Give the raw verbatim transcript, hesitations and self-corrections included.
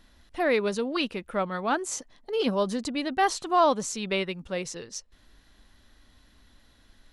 Perry was a week at Cromer once, and he holds it to be the best of all the sea-bathing places.